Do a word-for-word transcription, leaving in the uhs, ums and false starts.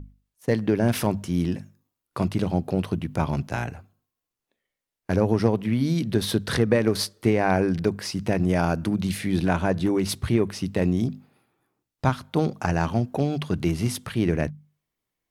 celle de l'infantile quand il rencontre du parental. Alors aujourd'hui, de ce très bel ostéal d'Occitania, d'où diffuse la radio Esprit Occitanie, partons à la rencontre des esprits de la